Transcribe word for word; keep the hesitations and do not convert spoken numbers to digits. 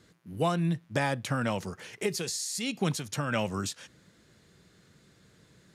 one bad turnover. It's a sequence of turnovers